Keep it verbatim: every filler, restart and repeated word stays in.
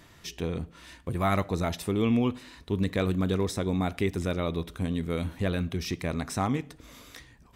vagy várakozást fölülmúl. Tudni kell, hogy Magyarországon már kétezerrel adott könyv jelentős sikernek számít.